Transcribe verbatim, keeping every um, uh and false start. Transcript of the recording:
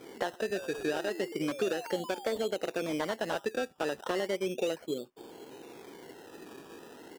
Tasques associades a assignatures que imparteix el Departament de Matemàtiques a l'Escola de Vinculació.